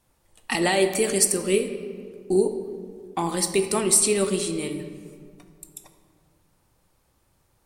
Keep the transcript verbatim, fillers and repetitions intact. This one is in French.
Elle a été restaurée au en respectant le style originel.